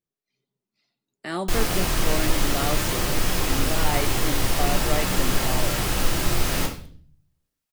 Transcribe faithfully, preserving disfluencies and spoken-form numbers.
Albert was born in Lausitzk and died in Bad Reichenhall.